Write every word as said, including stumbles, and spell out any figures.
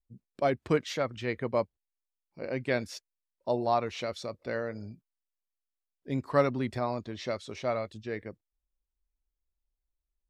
I'd put Chef Jacob up against a lot of chefs up there, and incredibly talented chef. So shout out to Jacob.